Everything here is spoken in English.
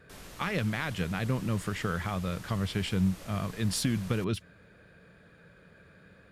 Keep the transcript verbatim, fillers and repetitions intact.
I imagine, I don't know for sure how the conversation uh, ensued, but it was